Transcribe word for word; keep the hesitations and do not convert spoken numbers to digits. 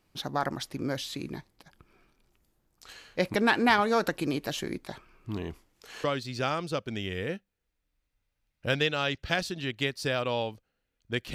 varmasti myös siinä. Että ehkä nämä on joitakin niitä syitä. Niin. Throws his arms up in the air and then a passenger gets out of the